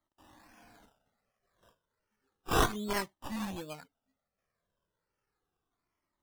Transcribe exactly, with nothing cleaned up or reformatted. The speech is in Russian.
Князь Киева.